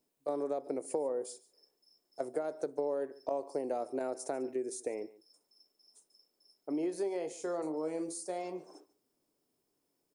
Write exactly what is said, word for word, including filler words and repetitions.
bundled up in a force. I've got the board all cleaned off. Now it's time to do the stain. I'm using a Sherwin-Williams stain.